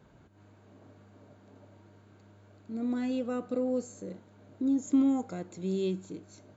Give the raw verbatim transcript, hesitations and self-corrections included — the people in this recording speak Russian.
на мои вопросы не смог ответить